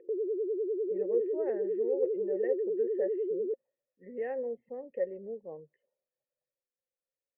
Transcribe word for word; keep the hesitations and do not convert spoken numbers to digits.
Il reçoit un jour une lettre de sa fille, lui annonçant qu'elle est mourante.